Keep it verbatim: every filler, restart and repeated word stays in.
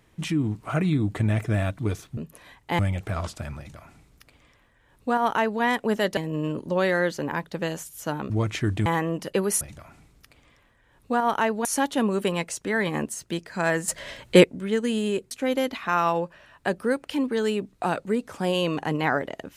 You, how do you connect that with doing at Palestine Legal? Well, I went with a and lawyers and activists. Um, what you're doing, and it was legal. Well, I was such a moving experience because it really illustrated how a group can really uh, reclaim a narrative.